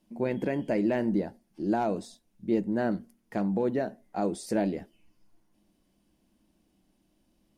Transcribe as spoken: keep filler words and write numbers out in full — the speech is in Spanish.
Se encuentra en Tailandia, Laos, Vietnam, Camboya, Australia.